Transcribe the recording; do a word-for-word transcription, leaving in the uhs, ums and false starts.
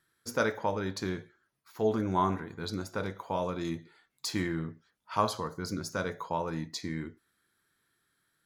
aesthetic quality to folding laundry. There's an aesthetic quality to housework. There's an aesthetic quality to